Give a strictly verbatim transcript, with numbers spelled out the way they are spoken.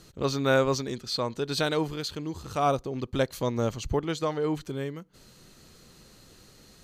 was een, uh, was een interessante. Er zijn overigens genoeg gegadigden om de plek van, uh, van Sportlust dan weer over te nemen.